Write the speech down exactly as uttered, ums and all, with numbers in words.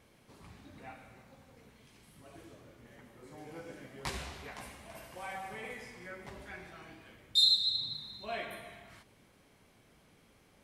Yeah. Yeah. Quiet, please. You have full time zone. Play.